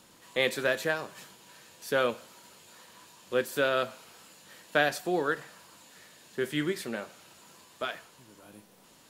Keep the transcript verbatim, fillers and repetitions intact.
answer that challenge. So let's uh, fast forward to a few weeks from now. Bye.